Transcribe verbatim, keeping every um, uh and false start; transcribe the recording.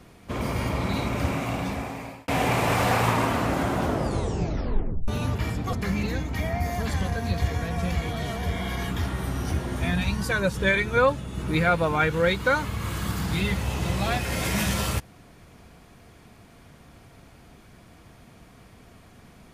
The steering wheel, we have a vibrator. Give the light.